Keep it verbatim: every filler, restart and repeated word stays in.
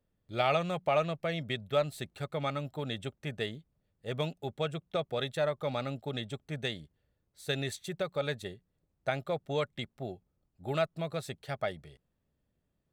ଲାଳନପାଳନ ପାଇଁ ବିଦ୍ୱାନ୍ ଶିକ୍ଷକମାନଙ୍କୁ ନିଯୁକ୍ତି ଦେଇ ଏବଂ ଉପଯୁକ୍ତ ପରିଚାରକମାନଙ୍କୁ ନିଯୁକ୍ତି ଦେଇ ସେ ନିଶ୍ଚିତ କଲେ ଯେ ତାଙ୍କ ପୁଅ ଟିପୁ ଗୁଣାତ୍ମକ ଶିକ୍ଷା ପାଇବେ ।